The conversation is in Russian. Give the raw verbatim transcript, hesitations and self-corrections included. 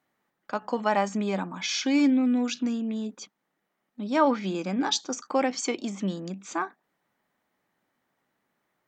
какого размера машину нужно иметь. Но я уверена, что скоро все изменится.